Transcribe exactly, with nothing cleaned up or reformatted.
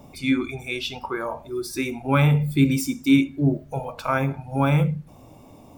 do in Haitian Creole. You will say, moi félicité ou one more time, moi